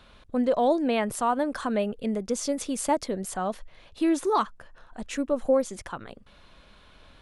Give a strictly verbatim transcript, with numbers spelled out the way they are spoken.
When the old man saw them coming in the distance, he said to himself, "Here's luck! A troop of horses coming."